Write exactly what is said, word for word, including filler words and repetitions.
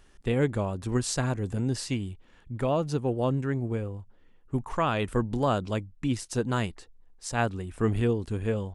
Their gods were sadder than the sea, gods of a wandering will, who cried for blood like beasts at night, sadly from hill to hill.